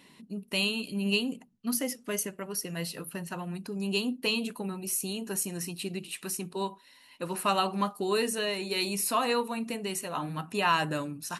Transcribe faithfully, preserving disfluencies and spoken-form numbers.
Não tem, ninguém, não sei se vai ser pra você, mas eu pensava muito, ninguém entende como eu me sinto, assim, no sentido de, tipo assim, pô, eu vou falar alguma coisa e aí só eu vou entender, sei lá, uma piada, um